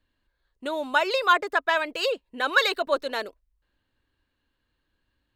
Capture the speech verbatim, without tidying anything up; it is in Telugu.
నువ్వు మళ్ళీ మాట తప్పావంటే నమ్మలేకపోతున్నాను.